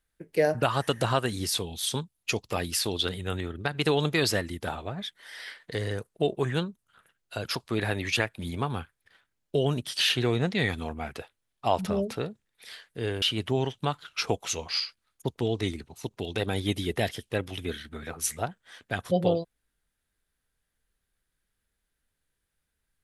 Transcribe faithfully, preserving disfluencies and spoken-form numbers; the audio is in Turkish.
Ya. Daha da daha da iyisi olsun. Çok daha iyisi olacağına inanıyorum ben. Bir de onun bir özelliği daha var. Ee, o oyun e, çok böyle hani yüceltmeyeyim ama on iki kişiyle oynanıyor ya normalde. altı Hı. altı. Ee, şeyi doğrultmak çok zor. Futbol değil bu. Futbolda hemen yedi yedi erkekler buluverir böyle hızla. Ben Hı futbol hı.